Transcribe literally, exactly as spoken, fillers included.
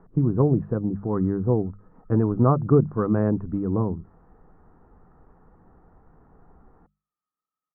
He was only seventy-four years old, and it was not good for a man to be alone.